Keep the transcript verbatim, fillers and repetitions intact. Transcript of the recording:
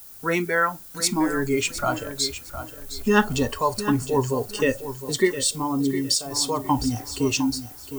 Rain barrel and small irrigation projects. The AquaJet twelve twenty-four volt kit is great for small and medium-sized solar pumping applications.